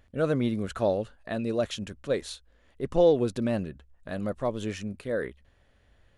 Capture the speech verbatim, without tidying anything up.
Another meeting was called, and the election took place. A poll was demanded, and my proposition carried.